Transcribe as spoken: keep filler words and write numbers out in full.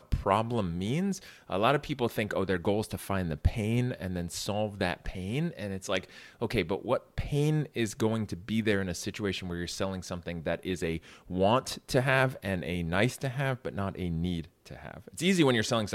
problem means. A lot of people think, oh, their goal is to find the pain and then solve that pain. And it's like, okay, but what pain is going to be there in a situation where you're selling something that is a want to have and a nice to have, but not a need to have? It's easy when you're selling something